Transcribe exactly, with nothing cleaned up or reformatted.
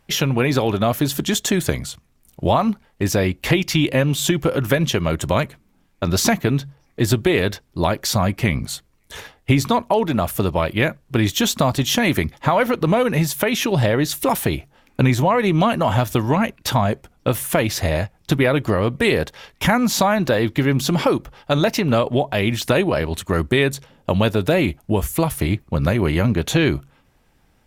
when he's old enough is for just two things. One is a K T M Super Adventure motorbike, and the second is a beard like Cy King's. He's not old enough for the bike yet, but he's just started shaving. However, at the moment his facial hair is fluffy, and he's worried he might not have the right type of face hair to be able to grow a beard. Can Cy and Dave give him some hope and let him know at what age they were able to grow beards and whether they were fluffy when they were younger too?